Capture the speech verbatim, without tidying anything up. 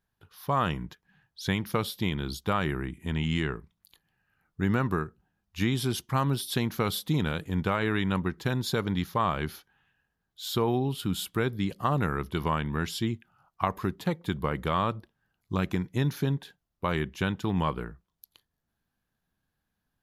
Find Saint Faustina's diary in a year. Remember, Jesus promised Saint Faustina in diary number ten seventy-five, souls who spread the honor of divine mercy are protected by God like an infant by a gentle mother.